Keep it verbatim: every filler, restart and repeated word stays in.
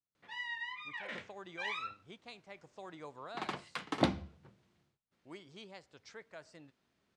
We take authority over him. He can't take authority over us. We, he has to trick us into